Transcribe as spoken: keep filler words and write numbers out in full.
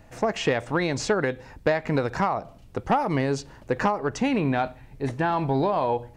flex shaft reinserted back into the collet. The problem is the collet retaining nut is down below